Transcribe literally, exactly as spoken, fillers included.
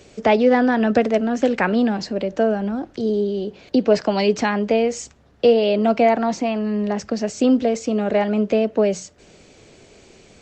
Está ayudando a no perdernos del camino, sobre todo, ¿no? Y, y pues como he dicho antes, eh, no quedarnos en las cosas simples, sino realmente pues